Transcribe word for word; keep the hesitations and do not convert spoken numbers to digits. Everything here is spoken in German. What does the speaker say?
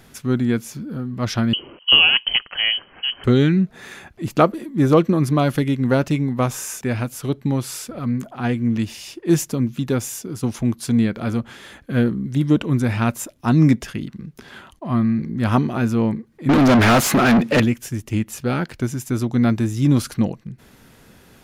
Das würde jetzt äh, wahrscheinlich füllen. Ich glaube, wir sollten uns mal vergegenwärtigen, was der Herzrhythmus ähm, eigentlich ist und wie das so funktioniert. Also äh, wie wird unser Herz angetrieben? Und wir haben also in unserem Herzen ein Elektrizitätswerk, das ist der sogenannte Sinusknoten.